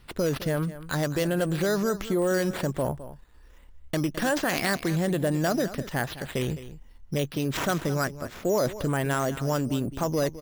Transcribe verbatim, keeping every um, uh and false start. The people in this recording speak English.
supposed him, I have been an observer pure and simple. And because I apprehended another catastrophe, making something like the fourth, to my knowledge, one being public